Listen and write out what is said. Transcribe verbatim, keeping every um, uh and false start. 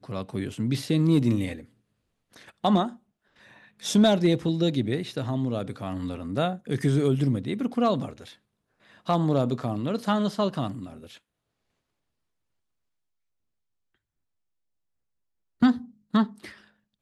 kural koyuyorsun. Biz seni niye dinleyelim? Ama Sümer'de yapıldığı gibi işte Hammurabi kanunlarında öküzü öldürme diye bir kural vardır. Hammurabi kanunları tanrısal kanunlardır. Hı, hı.